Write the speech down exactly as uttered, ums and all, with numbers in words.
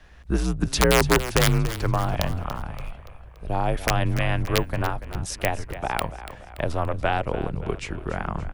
This is the terrible thing to mine eye, that I find man broken up and scattered about, as on a battle and butchered round.